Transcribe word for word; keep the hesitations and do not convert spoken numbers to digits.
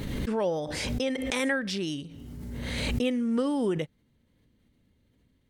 role in energy, in mood.